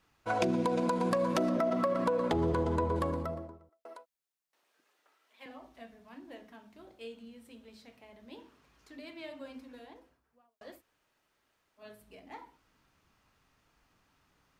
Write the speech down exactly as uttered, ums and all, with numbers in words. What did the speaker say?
Hello everyone, welcome to A D S English Academy. Today we are going to learn vowels. Vowels again.